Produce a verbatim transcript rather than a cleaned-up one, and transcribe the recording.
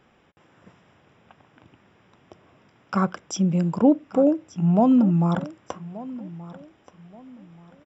как тебе группу monmart